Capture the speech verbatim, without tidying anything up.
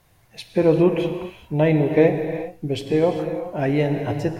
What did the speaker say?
Espero dut, nahi nuke, besteok haien atzetik